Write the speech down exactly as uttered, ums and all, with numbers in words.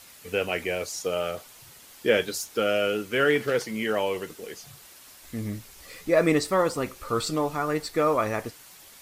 of them, I guess. Uh, yeah, just uh, very interesting year all over the place. Mm-hmm. Yeah, I mean, as far as like personal highlights go, I have to